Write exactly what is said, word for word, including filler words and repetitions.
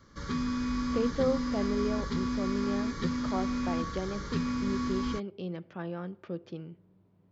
Fatal familial insomnia is caused by a genetic mutation in a prion protein.